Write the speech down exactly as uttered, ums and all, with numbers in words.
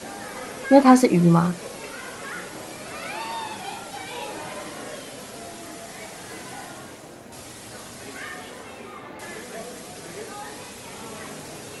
因为它是鱼吗？